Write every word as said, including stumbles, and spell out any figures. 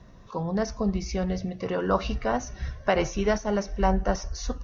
con unas condiciones meteorológicas parecidas a las plantas subtropicales.